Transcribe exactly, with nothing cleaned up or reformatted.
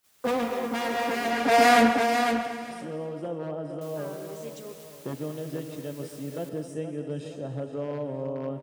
بدون ذکر مصیبت سید الشهدا